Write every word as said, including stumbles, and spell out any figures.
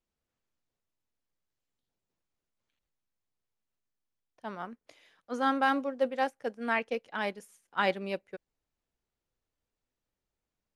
Tamam. O zaman ben burada biraz kadın erkek ayrı, ayrımı yapıyorum.